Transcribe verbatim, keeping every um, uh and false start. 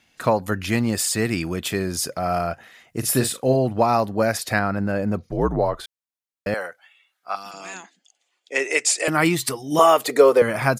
called Virginia City, which is uh, it's this old Wild West town, and the and the boardwalks there. Um, wow. It, it's and I used to love to go there. It had